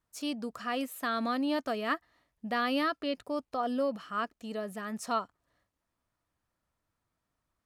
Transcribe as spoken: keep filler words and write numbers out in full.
छी दुखाइ सामान्यतया दायाँ पेटको तल्लो भागतिर जान्छ।